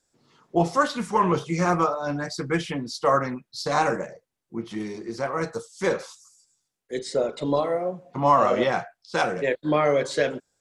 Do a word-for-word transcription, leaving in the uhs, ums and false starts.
Well, first and foremost, you have a, an exhibition starting Saturday, which is, is that right? The fifth? It's uh, tomorrow. Tomorrow, uh, yeah. Saturday. Yeah, tomorrow at seven